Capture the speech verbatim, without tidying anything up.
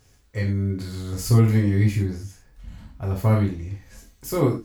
and solving your issues as a family. So